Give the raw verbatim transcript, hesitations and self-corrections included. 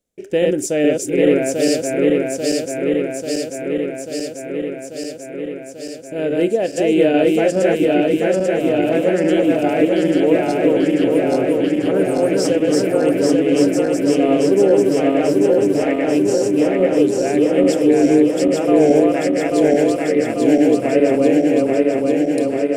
them and say that's the they got a five hundred eighty-five forty-seven